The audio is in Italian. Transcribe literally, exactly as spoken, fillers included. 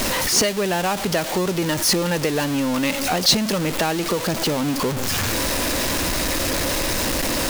Segue la rapida coordinazione dell'anione al centro metallico cationico.